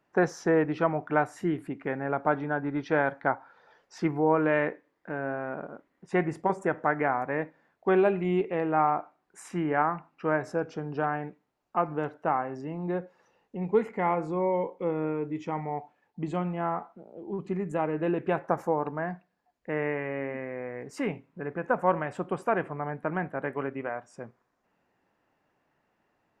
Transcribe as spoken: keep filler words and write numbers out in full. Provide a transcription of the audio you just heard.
stesse, diciamo, classifiche nella pagina di ricerca si vuole, eh, si è disposti a pagare, quella lì è la S E A, cioè Search Engine Advertising. In quel caso, eh, diciamo, bisogna eh, utilizzare delle piattaforme, eh, sì, delle piattaforme e sottostare fondamentalmente a regole diverse.